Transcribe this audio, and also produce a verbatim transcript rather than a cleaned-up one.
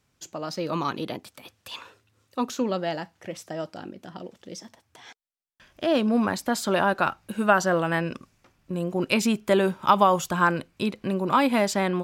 palasi omaan identiteettiin. Onko sulla vielä, Krista, jotain, mitä haluat lisätä tähän? Ei, mun mielestä tässä oli aika hyvä sellainen niin kuin esittely, avaus tähän niin kuin aiheeseen,